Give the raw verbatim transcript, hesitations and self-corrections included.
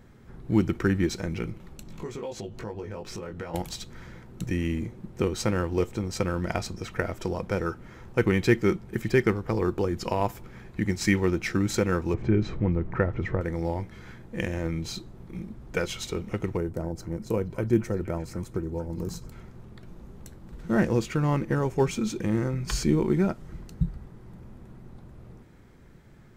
with the previous engine. Of course, it also probably helps that I balanced the the center of lift and the center of mass of this craft a lot better. Like when you take the if you take the propeller blades off, you can see where the true center of lift is when the craft is riding along, and that's just a, a good way of balancing it. So I, I did try to balance things pretty well on this. Alright, let's turn on aero forces and see what we got.